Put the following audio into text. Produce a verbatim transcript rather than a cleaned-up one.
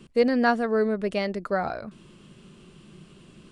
Then another rumour began to grow.